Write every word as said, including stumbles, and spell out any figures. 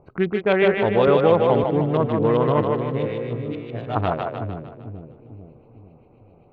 স্কৃতিকাৰীৰ অৱয়ৱৰ সম্পূৰ্ণ বিৱৰণৰ অধীনে এজাহাৰ